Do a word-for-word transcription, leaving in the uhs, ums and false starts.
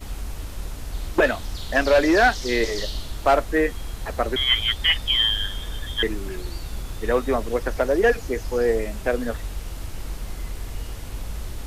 Bueno, en realidad, eh, parte, a partir del, de la última propuesta salarial, que fue en términos